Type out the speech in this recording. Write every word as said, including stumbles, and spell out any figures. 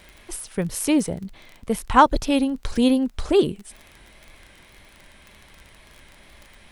from Susan, this palpitating, pleading please.